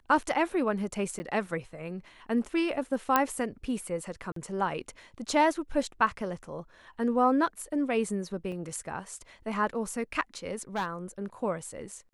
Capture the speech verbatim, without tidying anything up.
After everyone had tasted everything, and three of the five-cent pieces had come to light, the chairs were pushed back a little, and while nuts and raisins were being discussed, they had also catches, rounds, and choruses.